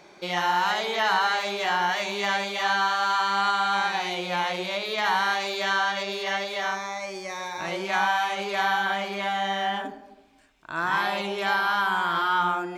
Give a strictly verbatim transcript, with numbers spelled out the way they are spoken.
呀呀呀呀呀呀呀呀呀呀呀呀呀呀哎呀